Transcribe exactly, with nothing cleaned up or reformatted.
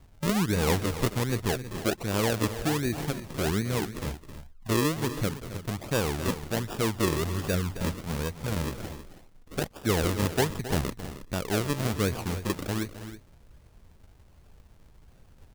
Meanwhile, they put on the dock what they are the poorly attempt pouring out. They all attempt to compel that one shall go and regain my attendance. What's yours and point again, that organization that